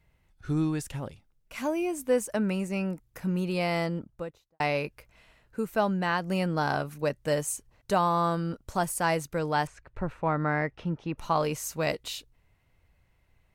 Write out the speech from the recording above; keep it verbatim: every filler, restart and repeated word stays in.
Who is Kelly? Kelly is this amazing comedian, butch dyke, who fell madly in love with this dom plus-size burlesque performer, Kinky Polly Switch.